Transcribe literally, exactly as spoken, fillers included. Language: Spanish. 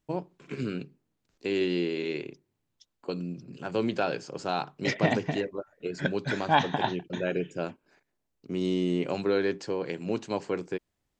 O, eh, con las dos mitades. O sea, mi espalda izquierda es mucho más fuerte que mi espalda derecha. Mi hombro derecho es mucho más fuerte.